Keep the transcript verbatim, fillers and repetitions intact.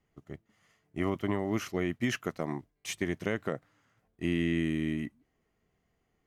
И вот у него вышла эпишка, там четыре трека, и